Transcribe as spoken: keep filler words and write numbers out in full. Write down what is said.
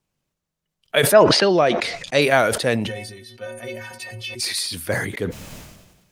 It felt still like eight out of ten Jesus, but eight out of ten Jesus is very good.